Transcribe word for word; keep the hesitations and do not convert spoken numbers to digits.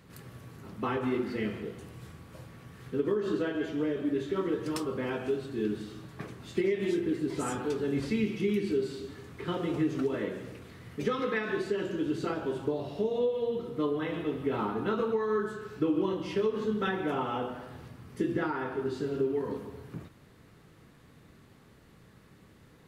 by the example. In the verses I just read, we discover that John the Baptist is standing with his disciples, and he sees Jesus coming his way. And John the Baptist says to his disciples, "Behold the Lamb of God." In other words, the one chosen by God to die for the sin of the world.